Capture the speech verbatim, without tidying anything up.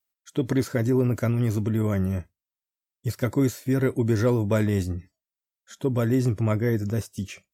Что происходило накануне заболевания? Из какой сферы убежал в болезнь? Что болезнь помогает достичь?